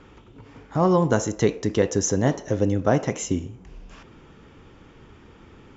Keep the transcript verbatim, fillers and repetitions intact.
How Long Does IT Take to get to Sennett Avenue By Taxi